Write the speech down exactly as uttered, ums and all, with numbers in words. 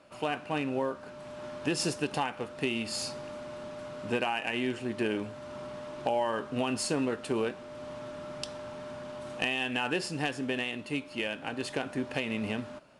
flat plane work, this is the type of piece that I, I usually do, or one similar to it. And now this one hasn't been antiqued yet. I just got through painting him.